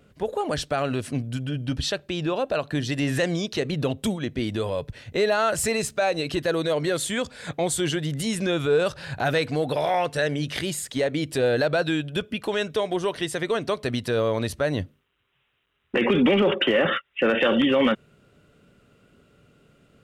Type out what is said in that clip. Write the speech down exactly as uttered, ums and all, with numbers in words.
Pourquoi moi je parle de, de, de, de chaque pays d'Europe alors que j'ai des amis qui habitent dans tous les pays d'Europe? Et là, c'est l'Espagne qui est à l'honneur bien sûr, en ce jeudi dix-neuf heures, avec mon grand ami Chris qui habite euh, là-bas de, depuis combien de temps? Bonjour Chris, ça fait combien de temps que tu habites euh, en Espagne? Bah écoute, bonjour Pierre, ça va faire dix ans maintenant.